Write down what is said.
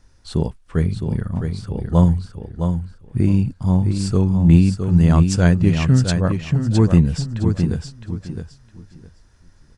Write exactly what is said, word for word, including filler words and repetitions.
so afraid, so we are afraid, so alone, so alone. We also need from the outside the assurance of our worthiness to this.